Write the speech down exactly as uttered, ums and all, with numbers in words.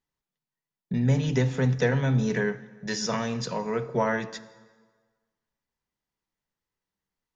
Many different thermometer designs are required.